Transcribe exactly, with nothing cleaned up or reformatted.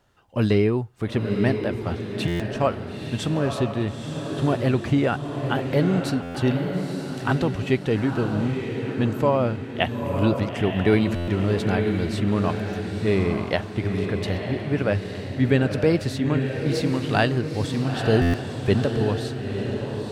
at lave for eksempel mandag fra ti til tolv, men så må jeg sætte, så må jeg allokere anden tid til andre projekter i løbet af ugen. Men for, ja, det lyder vildt klogt, men det var egentlig det var noget, jeg snakkede med Simon om. Øh, ja, det kan vi lige godt tage. Ved, ved du hvad? Vi vender tilbage til Simon i Simons lejlighed, hvor Simon stadig venter på os.